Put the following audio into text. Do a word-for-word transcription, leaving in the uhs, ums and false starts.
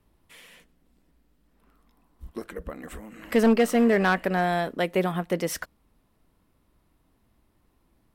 Look it up on your phone. Because I'm guessing they're not going to, like, they don't have to disclose